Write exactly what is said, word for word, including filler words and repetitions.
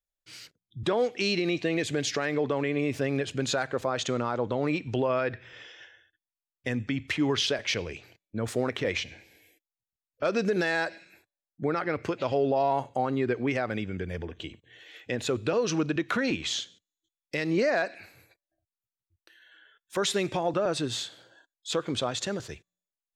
Don't eat anything that's been strangled. Don't eat anything that's been sacrificed to an idol. Don't eat blood. And be pure sexually. No fornication. Other than that, we're not going to put the whole law on you that we haven't even been able to keep. And so those were the decrees. And yet, first thing Paul does is circumcise Timothy.